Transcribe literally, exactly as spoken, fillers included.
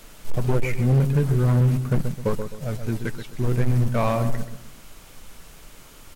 Publish limited run print book of his exploding dog.